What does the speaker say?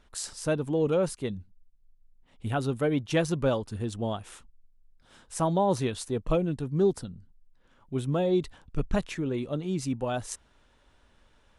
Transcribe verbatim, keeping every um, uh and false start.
said of Lord Erskine, "He has a very Jezebel to his wife." Salmasius, the opponent of Milton, was made perpetually uneasy by a